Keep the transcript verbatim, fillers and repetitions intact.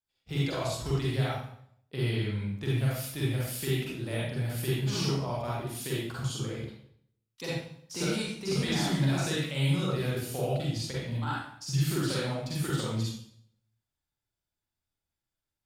hægter os på det her, øh, den her, den her fake land, den her fake mission, og bare et fake konsulat. Ja, det så, er helt... Så Vestfyn har slet ikke anet, at det her det foregik i Spanien. Nej. Så de føler sig enormt, de føler sig